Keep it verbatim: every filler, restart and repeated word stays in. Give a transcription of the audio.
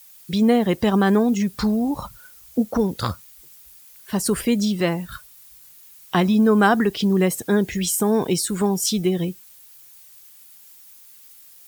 binaire et permanent du pour ou contre, face aux faits divers, à l'innommable qui nous laisse impuissants et souvent sidérés.